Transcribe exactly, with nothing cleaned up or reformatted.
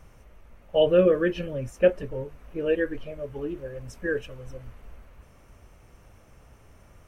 Although originally skeptical, he later became a believer in spiritualism.